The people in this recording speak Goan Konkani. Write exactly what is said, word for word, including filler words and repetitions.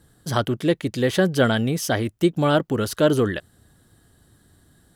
हातूंतल्या कितल्याशाच जाणांनी साहित्यीक मळार पुरस्कार जोडल्यात.